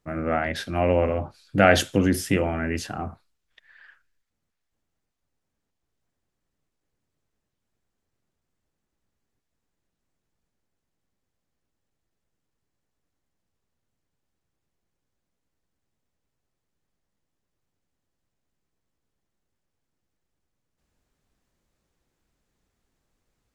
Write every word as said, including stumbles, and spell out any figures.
Ma dai, se no loro da esposizione, diciamo.